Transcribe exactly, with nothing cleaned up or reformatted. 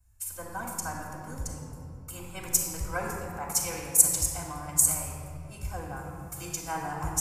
For the lifetime of the building, inhibiting the growth of bacteria such as M R S A, E. coli, Legionella, and